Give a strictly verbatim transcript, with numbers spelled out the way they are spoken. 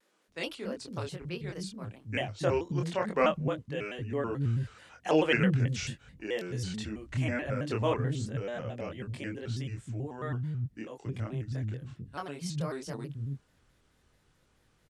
Thank you. It's a pleasure to be here this morning. Yeah, so let's talk about what uh, your elevator pitch is to can- uh, to voters uh, about your candidacy for the Oakland County Executive. How many stories are we